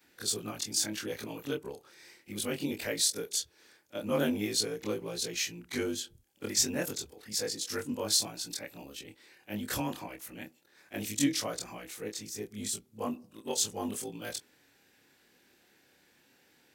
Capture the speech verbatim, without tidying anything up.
a sort of nineteenth century economic liberal. He was making a case that uh, not only is uh, globalization good, but it's inevitable. He says it's driven by science and technology, and you can't hide from it. And if you do try to hide from it, he used one, lots of wonderful metaphors.